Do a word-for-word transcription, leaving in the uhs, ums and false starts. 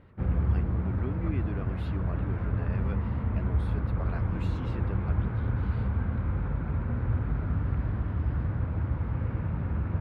Un réunion de l'ONU et de la Russie aura lieu à Genève. Annonce faite par la Russie cet après-midi.